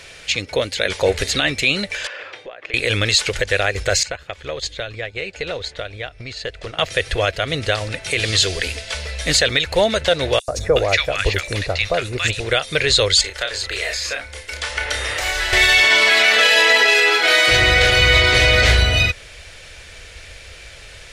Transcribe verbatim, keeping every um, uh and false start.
kontra l-COVID nineteen, waqt li il-Ministru Federali tas-Saħħa fl-Awstralja jgħid li l-Awstralja mhix se tkun affettwata minn dawn il-miżuri. Insellmilkom dan huwa ġewwa bulettin ta' aħbarijiet miżura mir-riżorsi tal-S B S.